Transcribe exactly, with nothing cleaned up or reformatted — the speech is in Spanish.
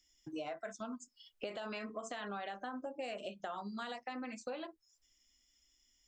cantidad de personas que también, o sea, no era tanto que estaban mal acá en Venezuela,